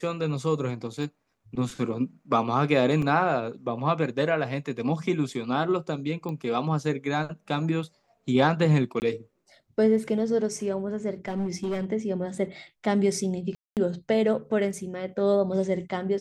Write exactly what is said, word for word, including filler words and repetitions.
de nosotros, entonces nosotros vamos a quedar en nada, vamos a perder a la gente. Tenemos que ilusionarlos también con que vamos a hacer gran, cambios gigantes en el colegio. Pues es que nosotros sí vamos a hacer cambios gigantes y vamos a hacer cambios significativos, pero por encima de todo vamos a hacer cambios